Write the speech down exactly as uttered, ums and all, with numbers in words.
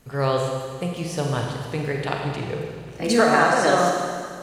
Girls, thank you so much. It's been great talking to you. Thanks You're for having awesome. us.